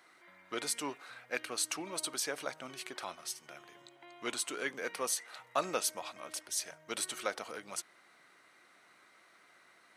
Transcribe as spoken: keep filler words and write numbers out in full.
Würdest du etwas tun, was du bisher vielleicht noch nicht getan hast in deinem Leben? Würdest du irgendetwas anders machen als bisher? Würdest du vielleicht auch irgendwas